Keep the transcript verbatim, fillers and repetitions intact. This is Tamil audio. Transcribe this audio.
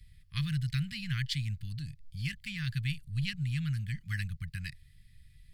அவரது தந்தையின் ஆட்சியின் போது இயற்கையாகவே உயர் நியமனங்கள் வழங்கப்பட்டன.